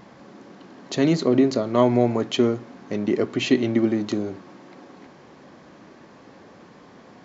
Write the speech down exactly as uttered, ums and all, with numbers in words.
Chinese audiences are now more mature and they appreciate individualism